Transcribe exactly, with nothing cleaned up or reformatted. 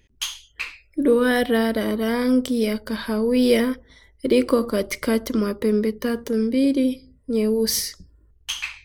Duara la rangi ya kahawia liko katikati mwa pembe tatu mbili nyeusi.